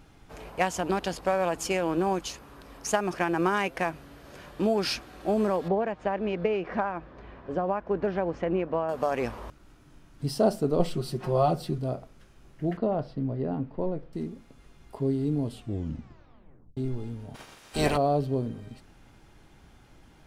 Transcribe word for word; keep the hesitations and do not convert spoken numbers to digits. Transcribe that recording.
Ja sam noćas provela cijelu noć, samohrana majka, muž umro, borac armije be i ha, za ovakvu državu se nije borio. I sad ste došli u situaciju da ugasimo jedan kolektiv koji je imao svoju, imao razvojnu